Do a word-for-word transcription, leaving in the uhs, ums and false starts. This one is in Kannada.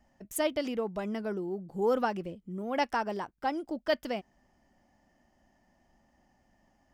ವೆಬ್ಸೈಟಲ್ಲಿರೋ ಬಣ್ಣಗಳು ಘೋರವಾಗಿವೆ, ನೋಡಕ್ಕಾಗಲ್ಲ, ಕಣ್ಣ್ ಕುಕ್ಕತ್ವೆ.